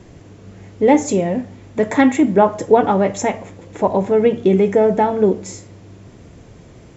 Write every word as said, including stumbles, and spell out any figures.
Last year, the country blocked one of websites for offering illegal downloads.